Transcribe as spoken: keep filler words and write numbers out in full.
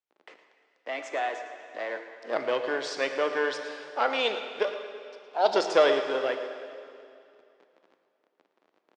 Thanks, guys. Later. Yeah, milkers, snake milkers. I mean, the, I'll just tell you that, like,